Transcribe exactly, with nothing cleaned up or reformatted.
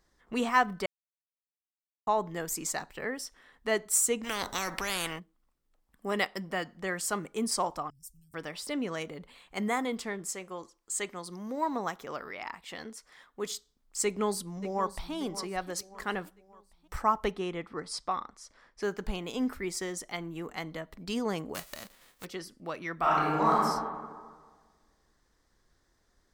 We have data called nociceptors that signal our brain when that there's some insult on us whenever they're stimulated, and that in turn signals signals more molecular reactions, which signals more signals pain. More so you have this kind of propagated response, so that the pain increases and you end up dealing with it, which is what your body wants.